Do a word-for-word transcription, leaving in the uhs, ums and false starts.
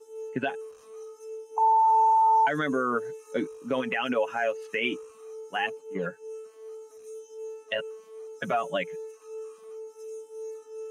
Because I, I remember going down to Ohio State last year at about like